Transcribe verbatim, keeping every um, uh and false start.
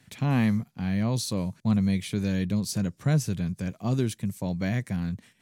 time, I also want to make sure that I don't set a precedent that others can fall back on